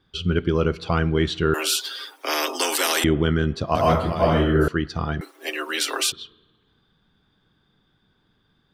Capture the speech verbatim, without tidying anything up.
manipulative time wasters, uh, low value women to occupy your free time and your resources.